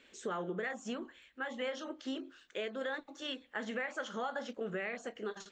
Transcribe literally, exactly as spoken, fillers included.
pessoal no Brasil, mas vejam que é, durante as diversas rodas de conversa que nós